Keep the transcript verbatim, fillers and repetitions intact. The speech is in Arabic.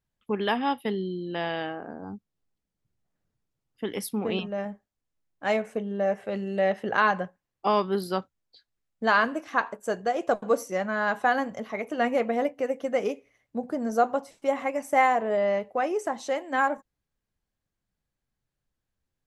كلها في ال في الاسمه في ايه. ال ايوه في ال في ال في القعده. اه بالظبط. لا عندك حق تصدقي. طب بصي انا فعلا الحاجات اللي انا جايباها لك كده كده ايه، ممكن نظبط فيها حاجه سعر آه، كويس عشان نعرف